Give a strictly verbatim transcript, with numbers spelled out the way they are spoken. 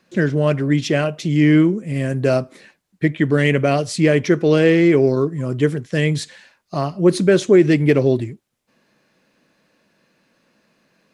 listeners wanted to reach out to you and uh, pick your brain about C I triple A or, you know, different things, uh, what's the best way they can get a hold of you?